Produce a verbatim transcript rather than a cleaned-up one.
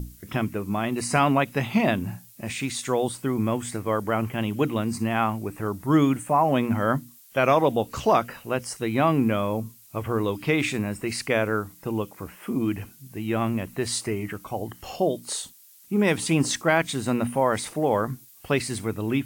attempt of mine to sound like the hen as she strolls through most of our Brown County woodlands now with her brood following her. That audible cluck lets the young know of her location as they scatter to look for food. The young at this stage are called poults. You may have seen scratches on the forest floor, places where the leaf